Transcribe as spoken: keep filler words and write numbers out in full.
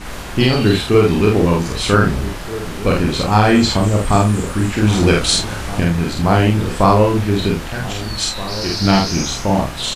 He understood little of the sermon, but his eyes hung upon the preacher's lips, and his mind followed his intentions, if not his thoughts.